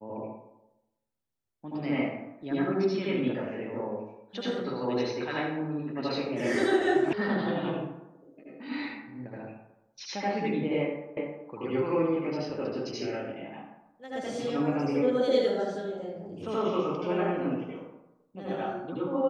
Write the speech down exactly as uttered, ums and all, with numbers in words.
本当ね、山口県民からすると、ちょっと遠出して買い物に行く場所みたいな。近すぎて、こう旅行に行く場所とはちょっと違うみたいな。なんか仕事でる場所みたいな。そうそうそう、そうなんですよ。だから、旅行